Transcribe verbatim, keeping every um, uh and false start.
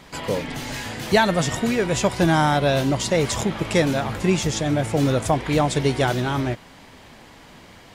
Ja, dat was een goeie. We zochten naar uh, nog steeds goed bekende actrices en wij vonden dat Famke Jansen dit jaar in aanmerking.